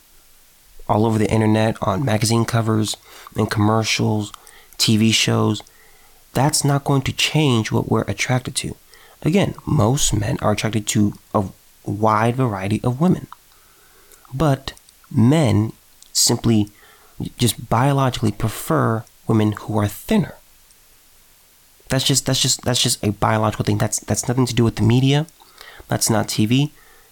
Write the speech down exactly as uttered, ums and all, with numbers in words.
all over the internet, on magazine covers and commercials, T V shows. That's not going to change what we're attracted to. Again, most men are attracted to a wide variety of women. But men simply just biologically prefer women who are thinner. That's just that's just that's just a biological thing. That's that's nothing to do with the media. That's not T V.